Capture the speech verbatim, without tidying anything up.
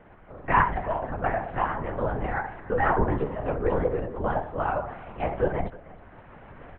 basketball, but a fast nibble in there. So that will give them a really good blood flow. And so then